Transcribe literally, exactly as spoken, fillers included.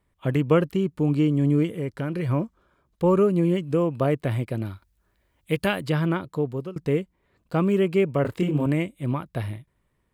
ᱟᱹᱰᱤ ᱵᱟᱹᱲᱛᱤ ᱯᱩᱸᱜᱤ ᱧᱩᱧᱩᱭᱤᱡ ᱮ ᱠᱟᱱ ᱨᱮᱦᱚᱸ ᱯᱟᱹᱣᱨᱟᱹ ᱧᱩᱧᱩᱭᱤᱡ ᱫᱚ ᱵᱟᱭ ᱛᱟᱦᱮᱸ ᱠᱟᱱᱟ ᱾ ᱮᱴᱟᱜ ᱡᱟᱦᱟᱸᱱᱟᱜ ᱠᱚ ᱵᱚᱫᱚᱞ ᱛᱮ ᱠᱟᱹᱢᱤ ᱨᱮᱜᱮ ᱵᱟᱹᱲᱛᱤ ᱢᱚᱱᱮᱭ ᱮᱢᱟᱜ ᱛᱟᱦᱮᱸ ᱾